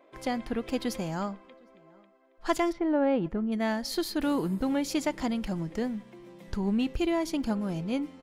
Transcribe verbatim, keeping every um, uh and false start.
하지 않도록 해주세요. 화장실로의 이동이나 수술 후 운동을 시작하는 경우 등 도움이 필요하신 경우에는